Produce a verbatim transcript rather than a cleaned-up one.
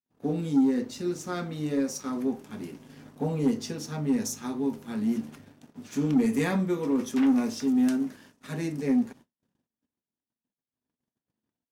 공이 칠삼이 사구팔일 공이 칠삼이 사구팔일 주 메디안벽으로 주문하시면 할인된